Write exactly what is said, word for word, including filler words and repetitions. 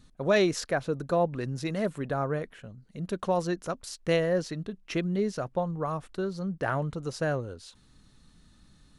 Away scattered the goblins in every direction, into closets upstairs, into chimneys, up on rafters, and down to the cellars.